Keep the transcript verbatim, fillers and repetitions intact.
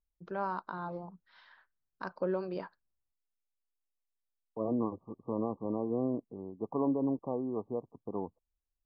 ejemplo, a, a, a Colombia. Bueno, su- suena, suena bien. Eh, yo a Colombia nunca he ido, ¿cierto? Pero